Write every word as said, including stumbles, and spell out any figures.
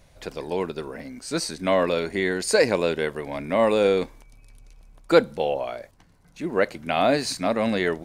to the Lord of the Rings. This is Gnarlo here. Say hello to everyone. Gnarlo, good boy. Do you recognize not only are